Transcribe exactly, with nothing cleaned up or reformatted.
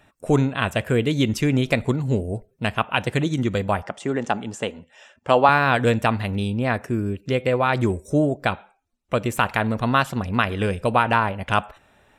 คุณอาจจะเคยได้ยินชื่อนี้กันคุ้นหูนะครับอาจจะเคยได้ยินอยู่บ่อยๆกับชื่อเรือนจำอินเสงเพราะว่าเรือนจำแห่งนี้เนี่ยคือเรียกได้ว่าอยู่คู่กับประวัติศาสตร์การเมืองพม่าสมัยใหม่เลยก็ว่าได้นะครับ